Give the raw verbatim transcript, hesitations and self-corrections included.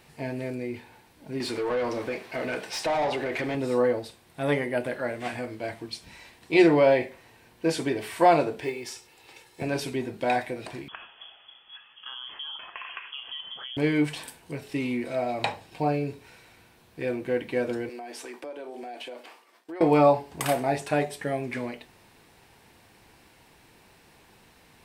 And then the these are the rails, I think. Oh no, the stiles are going to come into the rails. I think I got that right. I might have them backwards. Either way, this would be the front of the piece, and this would be the back of the piece. Moved with the um, plane, it'll go together in nicely, but it'll match up real well. We'll have a nice tight strong joint.